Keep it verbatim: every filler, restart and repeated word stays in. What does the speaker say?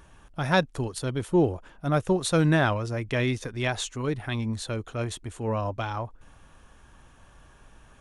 I had thought so before, and I thought so now as I gazed at the asteroid hanging so close before our bow.